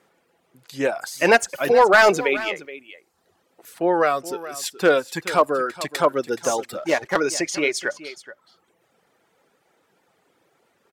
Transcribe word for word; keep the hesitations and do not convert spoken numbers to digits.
Yes. And that's four rounds of eighty-eight. Four rounds, four rounds to, to, to cover to cover, to cover the to delta. Cover, yeah, to cover the yeah, sixty-eight strokes. sixty-eight strokes.